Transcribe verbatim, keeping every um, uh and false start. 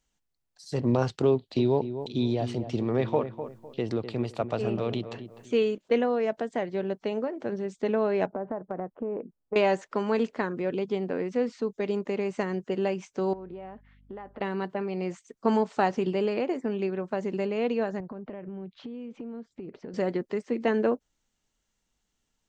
ser más productivo y a sentirme mejor, que es lo que me está pasando Sí, ahorita. sí, te lo voy a pasar, yo lo tengo, entonces te lo voy a pasar para que veas como el cambio leyendo eso, es súper interesante, la historia, la trama también es como fácil de leer, es un libro fácil de leer y vas a encontrar muchísimos tips, o sea, yo te estoy dando